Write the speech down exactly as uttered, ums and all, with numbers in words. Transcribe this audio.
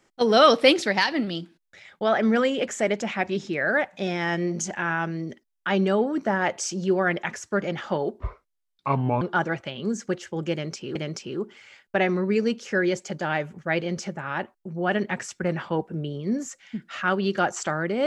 Hello, thanks for having me. Well, I'm really excited to have you here. And um, I know that you are an expert in hope, among other things, which we'll get into, get into. But I'm really curious to dive right into that, what an expert in hope means, how you got started,